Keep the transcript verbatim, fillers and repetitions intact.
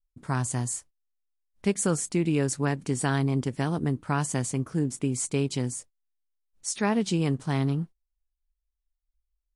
Process. Pixel Studio's web design and development process includes these stages. Strategy and planning.